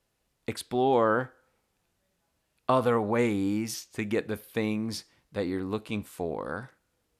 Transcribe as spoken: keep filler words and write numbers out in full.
explore other ways to get the things that you're looking for